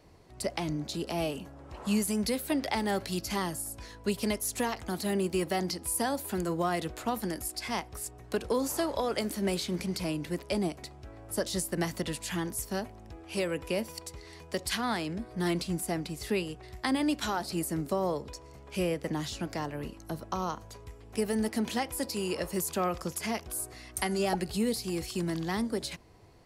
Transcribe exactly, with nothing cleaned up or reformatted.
to N G A. Using different N L P tests, we can extract not only the event itself from the wider provenance text, but also all information contained within it, such as the method of transfer, here a gift, the time, nineteen seventy-three, and any parties involved, here the National Gallery of Art. Given the complexity of historical texts and the ambiguity of human language,